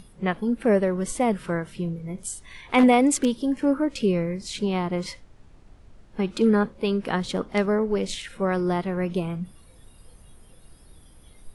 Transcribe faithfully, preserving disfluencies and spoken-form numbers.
Nothing further was said for a few minutes, and then, speaking through her tears, she added, "I do not think I shall ever wish for a letter again."